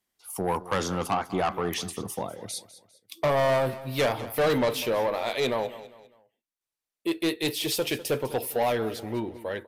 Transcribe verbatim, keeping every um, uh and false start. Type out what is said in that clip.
for president of hockey operations for the Flyers. Uh, yeah, very much so. And I, you know, it, it, it's just such a typical Flyers move, right?